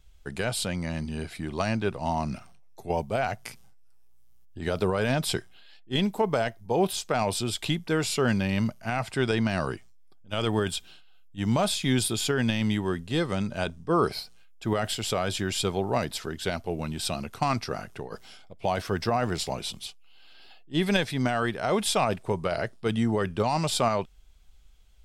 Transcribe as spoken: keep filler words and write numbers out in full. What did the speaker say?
You're guessing, and if you landed on Quebec, you got the right answer. In Quebec, both spouses keep their surname after they marry. In other words, you must use the surname you were given at birth to exercise your civil rights, for example, when you sign a contract or apply for a driver's license. Even if you married outside Quebec, but you are domiciled